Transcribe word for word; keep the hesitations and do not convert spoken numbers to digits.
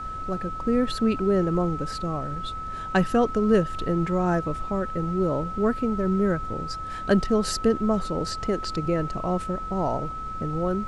Like a clear sweet wind among the stars, I felt the lift and drive of heart and will working their miracles until spent muscles tensed again to offer all in one